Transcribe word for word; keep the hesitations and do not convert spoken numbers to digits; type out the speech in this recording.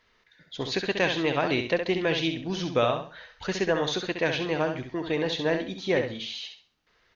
Son secrétaire général est Abdelmajid Bouzouba, précédemment secrétaire général du Congrès national ittihadi.